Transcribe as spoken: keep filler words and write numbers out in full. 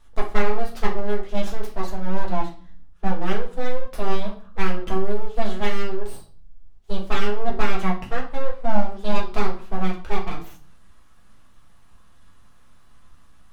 The famous Tupperware patient was awarded for one fine day while doing his rounds. He found the badger trapped in a hole he had dug for that purpose.